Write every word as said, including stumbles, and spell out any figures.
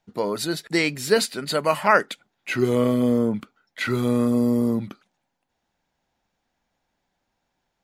presupposes the existence of a heart. Trump, Trump.